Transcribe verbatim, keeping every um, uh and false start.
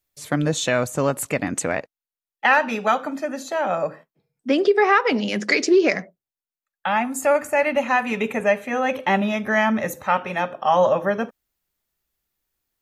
from this show. So let's get into it. Abby, welcome to the show. Thank you for having me. It's great to be here. I'm so excited to have you because I feel like Enneagram is popping up all over the